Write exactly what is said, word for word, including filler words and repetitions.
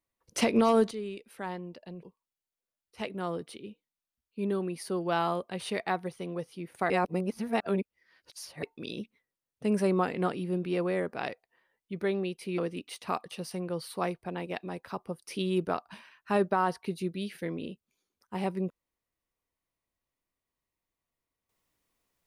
Technology, friend, and technology. You know me so well. I share everything with you first. Yeah, when you only hurt me, things I might not even be aware about. You bring me to you with each touch, a single swipe, and I get my cup of tea. But how bad could you be for me? I have